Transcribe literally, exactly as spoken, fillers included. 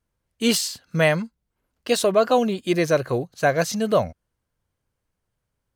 इस, मेम, केशवआ गावनि इरेजारखौ जागासिनो दं।